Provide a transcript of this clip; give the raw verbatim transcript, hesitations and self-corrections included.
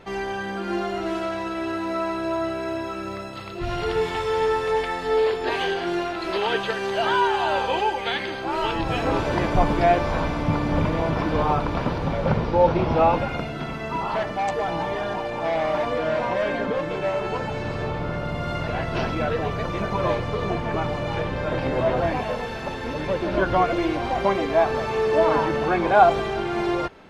Guys, I'm going to uh, roll these up. Check off on here. Uh, the Voyager windows. You got input on food. You're going to be pointing that way. As you bring it up,